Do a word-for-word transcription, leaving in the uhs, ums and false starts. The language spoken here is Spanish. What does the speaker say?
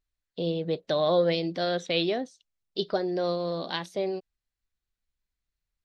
eh, Beethoven, todos ellos. Y cuando hacen